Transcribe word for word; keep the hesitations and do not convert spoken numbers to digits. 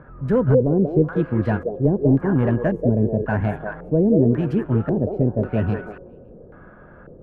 जो भगवान शिव की पूजा या उनका निरंतर स्मरण करता है, स्वयं नंदी जी उनका रक्षण करते हैं।